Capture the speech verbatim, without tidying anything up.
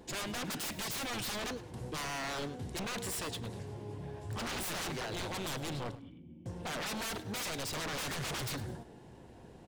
Şu anda geçen oyuncuların Immortal seçmedi. Ama güzel geldi. Onlar bir Immortal. Yani onlar ne oynasalar oynadı.